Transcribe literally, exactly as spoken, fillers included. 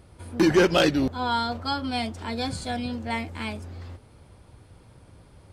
You get my do. Our government are just shining blind eyes.